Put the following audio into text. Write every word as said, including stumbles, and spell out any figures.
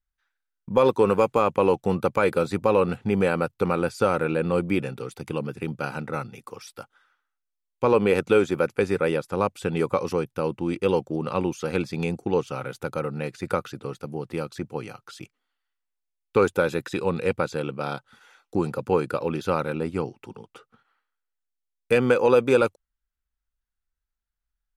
Balkon vapaapalokunta paikansi palon nimeämättömälle saarelle noin viidentoista kilometrin päähän rannikosta. Palomiehet löysivät vesirajasta lapsen, joka osoittautui elokuun alussa Helsingin Kulosaaresta kadonneeksi kaksitoistavuotiaaksi pojaksi. Toistaiseksi on epäselvää, kuinka poika oli saarelle joutunut. Emme ole vielä